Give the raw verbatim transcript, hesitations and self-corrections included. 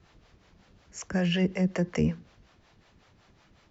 скажи это ты